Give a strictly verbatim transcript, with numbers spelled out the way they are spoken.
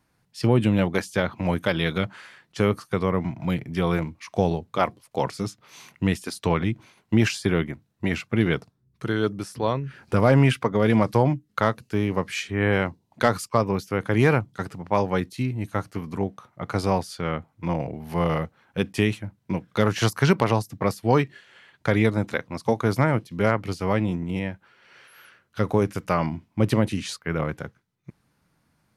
Сегодня у меня в гостях мой коллега, человек, с которым мы делаем школу Karpov Courses вместе с Толей, Миша Серегин. Миша, привет. Привет, Беслан. Давай, Миш, поговорим о том, как ты вообще... Как складывалась твоя карьера, как ты попал в ай ти, и как ты вдруг оказался, ну, в эдтехе. Ну, короче, расскажи, пожалуйста, про свой карьерный трек. Насколько я знаю, у тебя образование не какое-то там математическое, давай так.